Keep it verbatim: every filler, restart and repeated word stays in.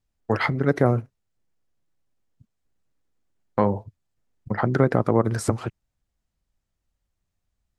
ولحد دلوقتي ع- اه ولحد دلوقتي يعتبر لسه مخ...